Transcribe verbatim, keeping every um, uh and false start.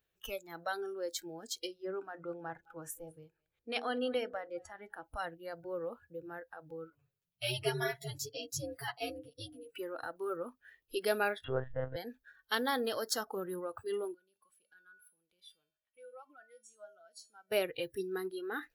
Kenya bang' luech muoch e yiero maduong' mar two seven. Ne onindo e bade tarik apar gi aboro dwe mar aboro. E higa mar twenty eighteen ka en gi higni piero aboro, higa mar two seven, Annan ne ochako riwruok miluongo ni Kofi Annan Foundation. Riwruogno ne jiwo loch maber e piny mangima